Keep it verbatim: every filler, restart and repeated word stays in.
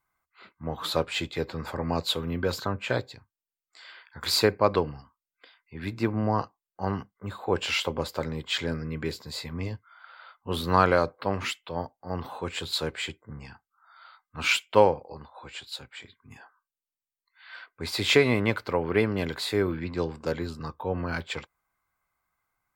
мог сообщить эту информацию в небесном чате. Алексей подумал. Видимо, он не хочет, чтобы остальные члены небесной семьи узнали о том, что он хочет сообщить мне. Но что он хочет сообщить мне? По истечении некоторого времени Алексей увидел вдали знакомые очертания.